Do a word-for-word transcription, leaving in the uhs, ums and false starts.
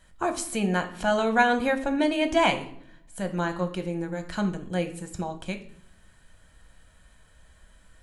"I've seen that fellow round here for many a day," said Michael, giving the recumbent legs a small kick.